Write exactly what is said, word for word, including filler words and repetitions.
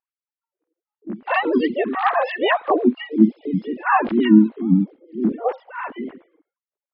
Unmittelbarer Schwerpunkt liegt in Südasien und Südostasien.